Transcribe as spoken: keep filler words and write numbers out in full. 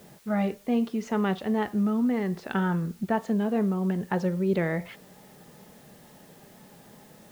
Right. Thank you so much. And that moment, um, that's another moment as a reader